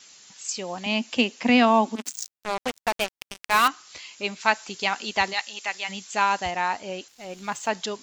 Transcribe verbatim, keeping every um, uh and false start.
che creò questo, questa tecnica, e infatti chiam- italia- italianizzata era eh, eh, il massaggio